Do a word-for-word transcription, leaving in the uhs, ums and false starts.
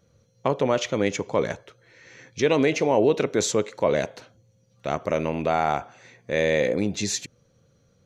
automaticamente eu coleto. Geralmente é uma outra pessoa que coleta, tá? Para não dar é, um indício de...